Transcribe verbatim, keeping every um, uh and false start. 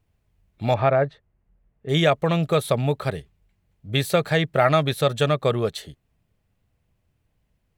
ମହାରାଜ୍, ଏଇ ଆପଣଙ୍କ ସମ୍ମୁଖରେ, ବିଷ ଖାଇ ପ୍ରାଣ ବିସର୍ଜନ କରୁଅଛି ।